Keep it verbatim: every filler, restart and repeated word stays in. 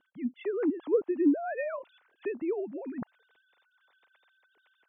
"You chillin' is worse than night owls," said the old woman.